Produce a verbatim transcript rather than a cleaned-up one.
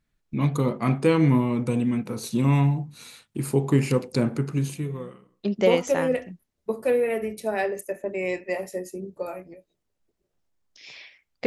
Donc, euh, en termes euh, d'alimentation, il faut que j'opte un peu plus sur... euh, ¿Vos qué le hubiera- Interesante. vos qué le hubieras dicho a él, Stephanie, de hace cinco años?